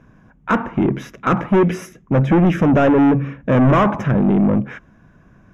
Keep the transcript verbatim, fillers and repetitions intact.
abhebst. Abhebst natürlich von deinen äh, Marktteilnehmern.